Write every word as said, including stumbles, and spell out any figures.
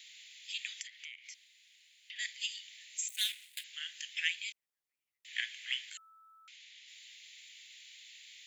He noted that, currently, some among the pilots are no longer